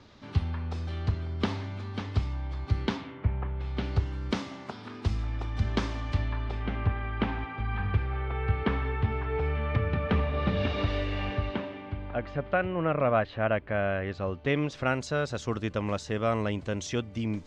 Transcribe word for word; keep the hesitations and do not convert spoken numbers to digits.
Acceptant una rebaixa ara que és el temps, França s'ha sortit amb la seva en la intenció